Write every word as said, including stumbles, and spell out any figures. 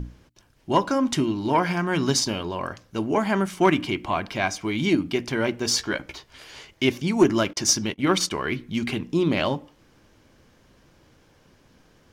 Welcome to Lorehammer Listener Lore, the Warhammer forty K podcast where you get to write the script. If you would like to submit your story, you can email